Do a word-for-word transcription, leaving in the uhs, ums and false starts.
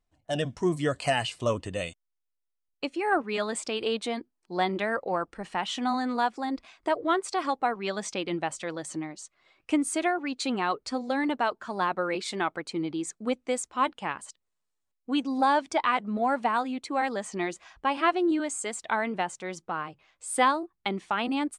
and improve your cash flow today. If you're a real estate agent, lender, or professional in Loveland that wants to help our real estate investor listeners, consider reaching out to learn about collaboration opportunities with this podcast. We'd love to add more value to our listeners by having you assist our investors buy, sell, and finance